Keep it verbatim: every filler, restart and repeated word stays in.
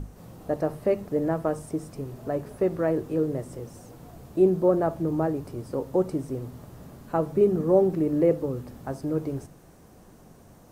that affect the nervous system, like febrile illnesses, inborn abnormalities, or autism, have been wrongly labeled as nodding.